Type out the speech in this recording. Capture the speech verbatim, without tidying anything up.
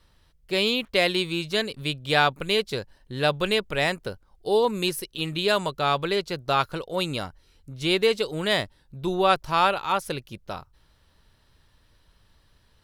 केईं टेलीविजन विज्ञापनें च लब्भने परैंत्त, ओह् मिस इंडिया मकाबले च दाखल होइयां, जेह्‌दे च उ'नैं दूआ थाह्‌र हासल कीता।